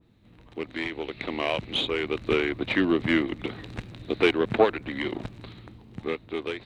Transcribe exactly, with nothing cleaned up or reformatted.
would be able to come out and say that they that you reviewed, that they'd reported to you, that uh, they